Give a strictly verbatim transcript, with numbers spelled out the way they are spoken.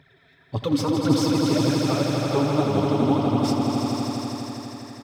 O tom samotném světě, ale o tom na